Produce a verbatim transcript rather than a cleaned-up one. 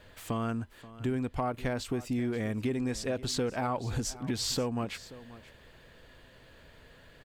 fun. Doing the podcast with you and getting this episode out was just so much